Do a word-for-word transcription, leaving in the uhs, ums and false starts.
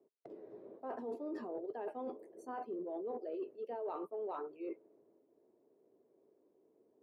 八號風球好大風，沙田黃屋里依家橫風橫雨